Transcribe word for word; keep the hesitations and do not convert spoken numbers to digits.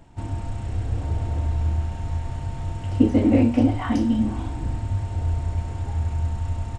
He's been very good at hiding.